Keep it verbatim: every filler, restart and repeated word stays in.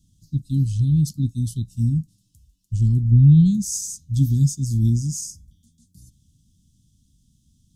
porque eu já expliquei isso aqui já algumas, diversas vezes.